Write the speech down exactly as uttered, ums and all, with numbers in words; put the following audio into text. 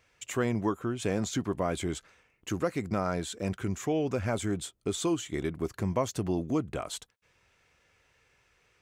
train workers and supervisors to recognize and control the hazards associated with combustible wood dust.